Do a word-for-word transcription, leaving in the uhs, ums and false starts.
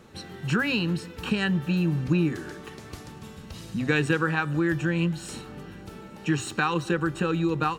Dreams can be weird. You guys ever have weird dreams? Did your spouse ever tell you about